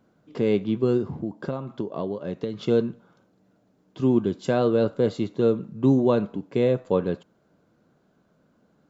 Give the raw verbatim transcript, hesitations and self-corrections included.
caregiver who come to our attention through the child welfare system do want to care for the